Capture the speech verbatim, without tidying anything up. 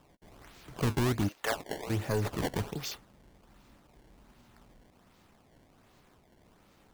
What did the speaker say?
The baby definitely has good nipples.